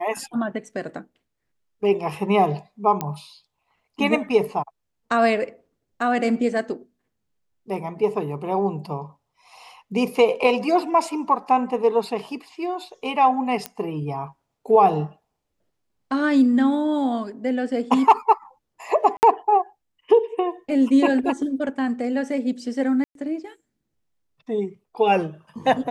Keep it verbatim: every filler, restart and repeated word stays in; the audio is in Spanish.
Eso. Más experta. Venga, genial. Vamos. ¿Quién Bueno, empieza? a ver, a ver, empieza tú. Venga, empiezo yo. Pregunto. Dice, el dios más importante de los egipcios era una estrella. ¿Cuál? Ay, no, de los egipcios. El dios más importante de los egipcios era una estrella. Sí, ¿cuál?